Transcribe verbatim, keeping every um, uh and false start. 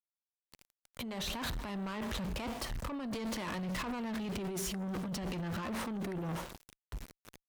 In der Schlacht bei Malplaquet kommandierte er eine Kavalleriedivision unter General von Bülow.